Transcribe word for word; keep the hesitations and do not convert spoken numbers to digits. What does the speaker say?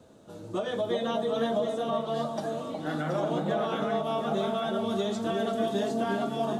भवे भवेनादि भवे भवसलो नमो देवाय नमो ज्येष्ठाय नमो ज्येष्ठाय नमो